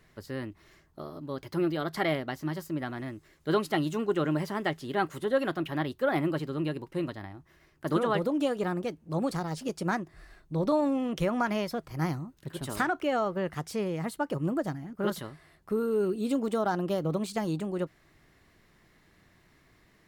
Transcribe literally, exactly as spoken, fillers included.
것은 어, 뭐 대통령도 여러 차례 말씀하셨습니다만은 노동시장 이중구조를 뭐 해소한달지 이러한 구조적인 어떤 변화를 이끌어내는 것이 노동개혁의 목표인 거잖아요. 그러니까 노조 노동개혁이라는 게 너무 잘 아시겠지만 노동개혁만 해서 되나요? 그렇죠. 산업개혁을 같이 할 수밖에 없는 거잖아요. 그렇죠. 그 이중구조라는 게 노동시장의 이중구조